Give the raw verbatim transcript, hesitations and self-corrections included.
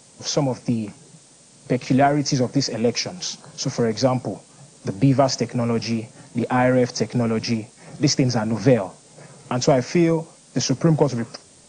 of some of the peculiarities of these elections. So, for example, the BVAS technology, the I R F technology, these things are novel. And so I feel the Supreme Court